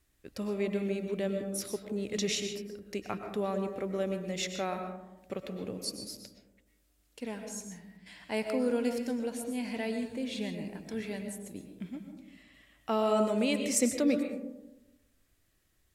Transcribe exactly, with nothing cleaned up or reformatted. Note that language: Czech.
toho vědomí budeme schopni řešit ty aktuální problémy dneška pro tu budoucnost. Krásné. A jakou roli v tom vlastně hrají ty ženy a to ženství? Uh-huh. Uh, no my ty symptomy